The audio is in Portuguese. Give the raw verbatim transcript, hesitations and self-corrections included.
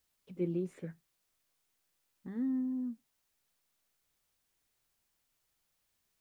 Que delícia. Hum,